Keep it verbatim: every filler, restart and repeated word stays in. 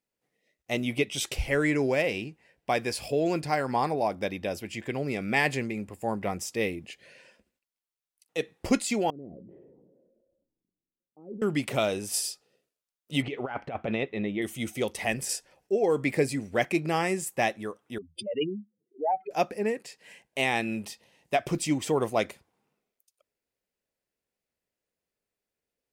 and you get just carried away by this whole entire monologue that he does, which you can only imagine being performed on stage. It puts you on edge. Either because you get wrapped up in it and if you feel tense, or because you recognize that you're you're getting wrapped up in it, and that puts you sort of like